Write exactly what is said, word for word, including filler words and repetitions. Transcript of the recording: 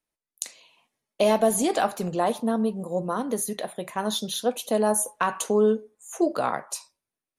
Er basiert auf dem gleichnamigen Roman des südafrikanischen Schriftstellers Athol Fugard.